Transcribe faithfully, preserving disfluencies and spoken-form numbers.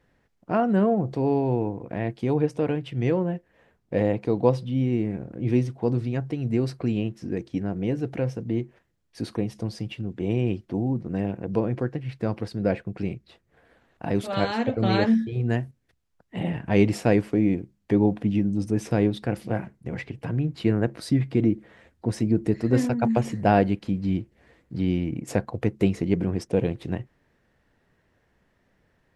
Ah, não, eu tô. É, aqui é o restaurante meu, né? É que eu gosto de, de vez em quando, vir atender os clientes aqui na mesa pra saber se os clientes estão se sentindo bem e tudo, né? É bom, é importante a gente ter uma proximidade com o cliente. Aí os caras Claro, ficaram meio claro. assim, né? É, aí ele saiu, foi, pegou o pedido dos dois, saiu, os caras falaram, ah, eu acho que ele tá mentindo, não é possível que ele conseguiu ter toda essa capacidade aqui de, de, essa competência de abrir um restaurante, né?